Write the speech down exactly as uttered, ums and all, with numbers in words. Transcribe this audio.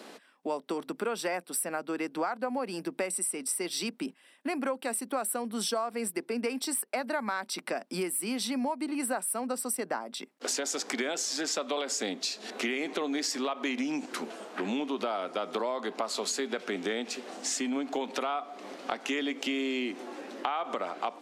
O autor do projeto, o senador Eduardo Amorim, do P S C de Sergipe, lembrou que a situação dos jovens dependentes é dramática e exige mobilização da sociedade. Se essas crianças e esses adolescentes que entram nesse labirinto do mundo da, da droga e passam a ser dependente, se não encontrar aquele que abra a